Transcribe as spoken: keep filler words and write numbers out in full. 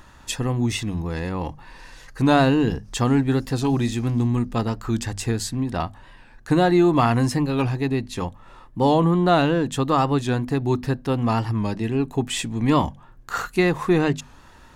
처럼 우시는 거예요. 그날 전을 비롯해서 우리 집은 눈물바다 그 자체였습니다. 그날 이후 많은 생각을 하게 됐죠. 먼 훗날 저도 아버지한테 못했던 말 한마디를 곱씹으며 크게 후회할